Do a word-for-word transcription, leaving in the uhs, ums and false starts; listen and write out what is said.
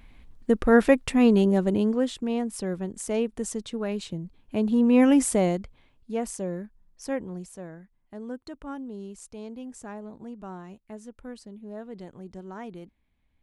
The perfect training of an English manservant saved the situation, and he merely said, "Yes, sir, certainly, sir," and looked upon me standing silently by as a person who evidently delighted